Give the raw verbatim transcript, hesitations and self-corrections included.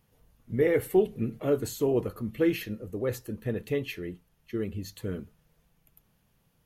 Mayor Fulton oversaw the completion of the Western Penitentiary during his term.